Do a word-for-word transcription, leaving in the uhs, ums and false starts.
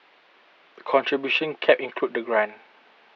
The contribution cap includes the grant.